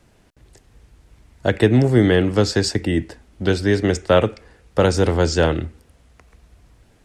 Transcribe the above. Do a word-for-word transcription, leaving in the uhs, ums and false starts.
Aquest moviment va ser seguit, dos dies més tard, per Azerbaidjan.